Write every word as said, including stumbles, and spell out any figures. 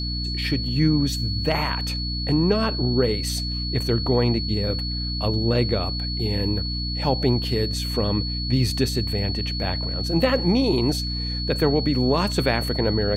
should use that and not race if they're going to give a leg up in helping kids from these disadvantaged backgrounds. And that means that there will be lots of African American